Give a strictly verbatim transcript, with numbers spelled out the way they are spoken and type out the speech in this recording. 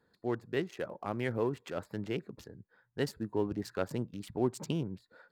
Sports Biz Show. I'm your host, Justin Jacobson. This week we'll be discussing esports teams.